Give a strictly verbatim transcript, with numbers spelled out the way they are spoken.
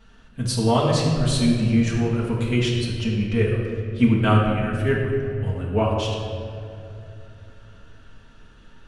and so long as he pursued the usual avocations of Jimmie Dale, he would not be interfered with, only watched.